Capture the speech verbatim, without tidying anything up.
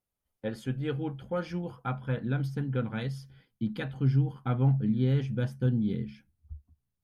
Elle se déroule trois jours après l'Amstel Gold Race et quatre jours avant Liège-Bastogne-Liège.